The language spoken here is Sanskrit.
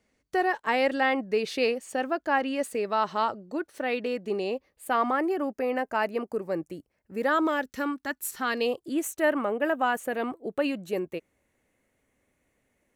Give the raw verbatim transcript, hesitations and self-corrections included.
उत्तर ऐर्लैण्ड् देशे सर्वकारीयसेवाः गुड् फ्रैडे दिने सामान्यरूपेण कार्यं कुर्वन्ति, विरामार्थं तत्स्थाने ईस्टर् मङ्गलवासरम् उपयुज्यन्ते।